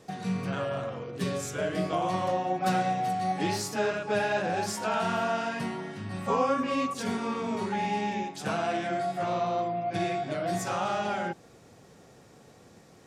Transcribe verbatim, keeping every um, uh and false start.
Now this very moment is the best time for me to retire from ignorance.